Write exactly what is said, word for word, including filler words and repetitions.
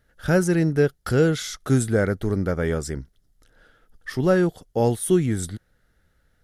Хәзер инде кыш, көзләре турында да языйм. Шулай ук алсу йөзле,